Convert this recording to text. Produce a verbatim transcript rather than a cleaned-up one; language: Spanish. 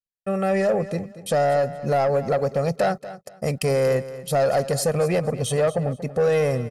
una vida útil. O sea, la, la cuestión está en que, o sea, hay que hacerlo bien, porque eso lleva como un tipo de,